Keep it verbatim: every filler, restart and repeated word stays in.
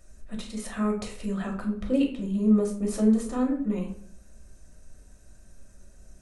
but it is hard to feel how completely he must misunderstand me.